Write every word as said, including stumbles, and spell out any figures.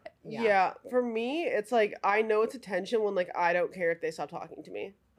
Yeah. yeah, for me, it's like, I know it's attention when, like, I don't care if they stop talking to me.